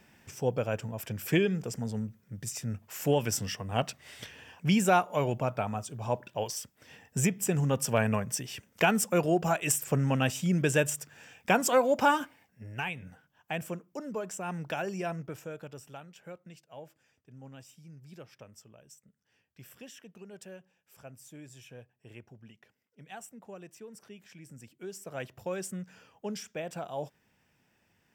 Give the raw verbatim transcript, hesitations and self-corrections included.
Vorbereitung auf den Film, dass man so ein bisschen Vorwissen schon hat. Wie sah Europa damals überhaupt aus? siebzehnhundertzweiundneunzig. Ganz Europa ist von Monarchien besetzt. Ganz Europa? Nein. Ein von unbeugsamen Galliern bevölkertes Land hört nicht auf, den Monarchien Widerstand zu leisten. Die frisch gegründete Französische Republik. Im ersten Koalitionskrieg schließen sich Österreich, Preußen und später auch